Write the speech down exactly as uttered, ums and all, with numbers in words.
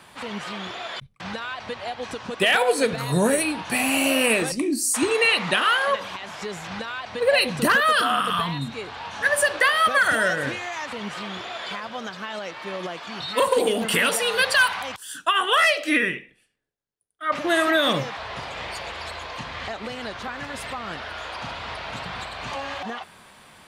Not been able to put that was a great pass. You seen it, Dom? Has just not been Look at that, Dom. That is a Dommer. Have on the highlight feel like he has Ooh, to get Kelsey, good job. I like it. I'm playing with him. Atlanta trying to respond. Now